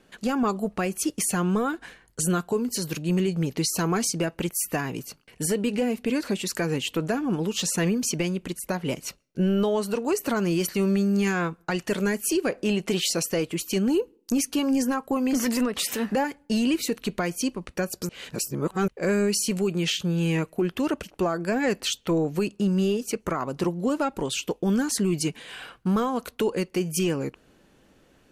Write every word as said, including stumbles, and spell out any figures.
Я могу пойти и сама знакомиться с другими людьми, то есть сама себя представить. Забегая вперед, хочу сказать, что дамам лучше самим себя не представлять. Но, с другой стороны, если у меня альтернатива или три часа стоять у стены, ни с кем не знакомясь. В одиночестве. Да, или все-таки пойти и попытаться... Сегодняшняя культура предполагает, что вы имеете право. Другой вопрос, что у нас люди, мало кто это делает.